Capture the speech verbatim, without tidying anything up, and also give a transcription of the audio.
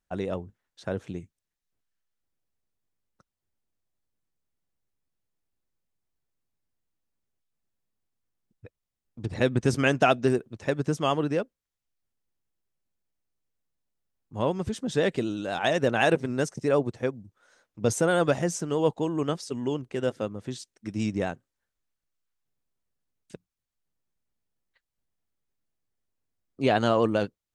عليه قوي، مش عارف ليه. بتحب تسمع انت عبد بتحب تسمع عمرو دياب؟ ما هو مفيش مشاكل عادي، انا عارف ان الناس كتير قوي بتحبه، بس انا انا بحس ان هو كله نفس اللون كده، فمفيش جديد يعني. يعني هقول لك،